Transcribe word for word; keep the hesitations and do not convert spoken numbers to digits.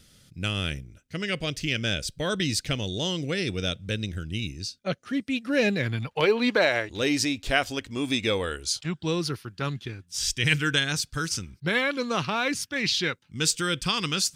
nine. Coming up on T M S, Barbie's come a long way without bending her knees. A creepy grin and an oily bag. Lazy Catholic moviegoers. Duplos are for dumb kids. Standard-ass person. Man in the high spaceship. Mister Autonomous,